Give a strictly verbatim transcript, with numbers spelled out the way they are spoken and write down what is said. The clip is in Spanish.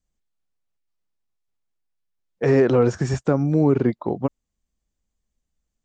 Eh, la verdad es que sí está muy rico. Bueno,